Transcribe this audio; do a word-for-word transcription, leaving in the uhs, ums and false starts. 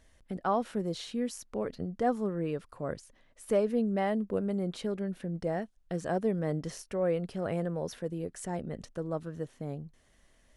And all for the sheer sport and devilry, of course, saving men, women, and children from death, as other men destroy and kill animals for the excitement, the love of the thing.